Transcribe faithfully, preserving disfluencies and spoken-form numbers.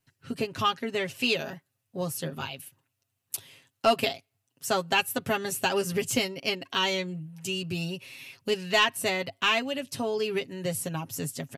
who can conquer their fear will survive. Okay, so that's the premise that was written in I M D B. With that said, I would have totally written this synopsis different.